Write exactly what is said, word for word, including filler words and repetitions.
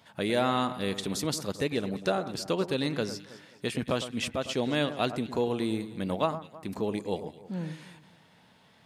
היה, כשאתם עושים אסטרטגיה למותג, בסטורי טיילינג, אז יש משפט שאומר, אל תמכור לי מנורה, תמכור לי אור.